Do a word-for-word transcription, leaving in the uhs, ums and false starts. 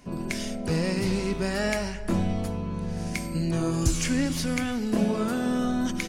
Baby, no trips around the world,